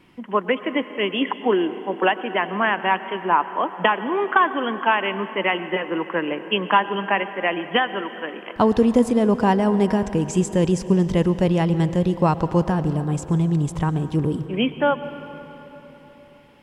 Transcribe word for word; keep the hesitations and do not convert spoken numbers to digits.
Vorbește despre riscul populației de a nu mai avea acces la apă, dar nu în cazul în care nu se realizează lucrările, ci în cazul în care se realizează lucrările. Autoritățile locale au negat că există riscul întreruperii alimentării cu apă potabilă, mai spune ministra mediului. Există